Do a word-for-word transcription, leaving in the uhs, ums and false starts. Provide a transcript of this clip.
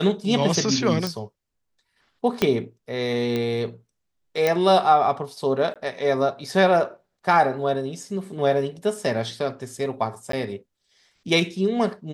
Eu não tinha Nossa percebido senhora. isso. Por quê? É, ela, a, a professora, é- ela. Isso era. Cara, não era nem ensino, não era nem quinta série, acho que era terceira ou quarta série. E aí tinha uma,